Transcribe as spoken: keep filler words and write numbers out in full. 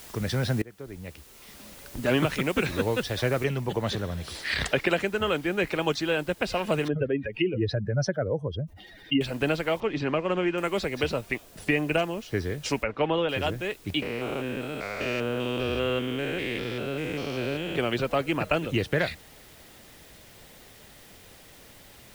conexiones en directo de Iñaki. Ya me imagino, pero... Y luego se, se ha ido abriendo un poco más el abanico. Es que la gente no lo entiende, es que la mochila de antes pesaba fácilmente veinte kilos. Y esa antena ha sacado ojos, ¿eh? Y esa antena ha sacado ojos, y sin embargo no me he visto una cosa que pesa cien gramos, sí, sí. súper cómodo, elegante, sí, sí. y... que me habéis estado aquí matando. Y espera.